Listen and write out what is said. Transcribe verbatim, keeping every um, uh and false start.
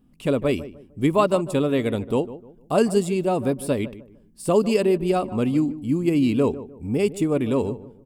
వ్యాఖ్యలపై వివాదం చెలరేగడంతో Al Jazeera website Saudi Arabia మరియు యూఏఈలో మే చివరిలో